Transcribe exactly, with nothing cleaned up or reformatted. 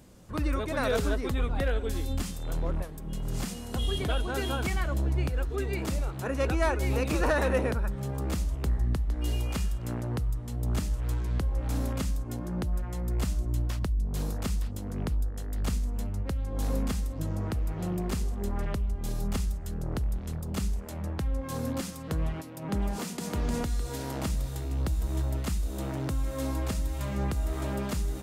रकुल जी रुकिए ना, रकुल जी रुकिए ना, रकुल जी बहुत टाइम। रकुल जी रकुल जी रुकिए ना, रकुल जी रकुल जी अरे जैकी यार जैकी सर अरे